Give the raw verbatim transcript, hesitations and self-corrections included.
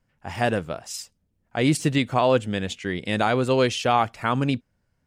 ahead of us. I used to do college ministry, and I was always shocked how many